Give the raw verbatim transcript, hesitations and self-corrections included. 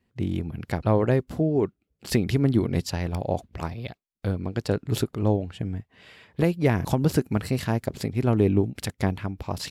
ดีเหมือนกับเราได้พูดสิ่งที่มันอยู่ในใจเราออกไปอ่ะเออมันก็จะรู้สึกโล่งใช่ไหมและอีกอย่างความรู้สึกมันคล้ายๆกับสิ่งที่เราเรียนรู้จากการทำพอด